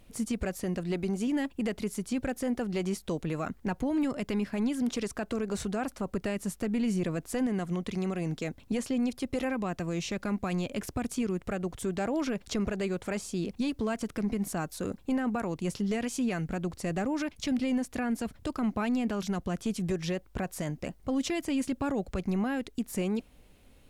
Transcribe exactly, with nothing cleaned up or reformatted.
тридцать процентов для бензина и до тридцати процентов для дизтоплива. Напомню, это механизм, через который государство пытается стабилизировать цены на внутреннем рынке. Если нефтеперерабатывающая компания экспортирует продукцию дороже, чем продает в России, ей платят компенсацию. И наоборот, если для россиян продукция дороже, чем для иностранцев, то компания должна платить в бюджет проценты. Получается, если порог поднимают и ценник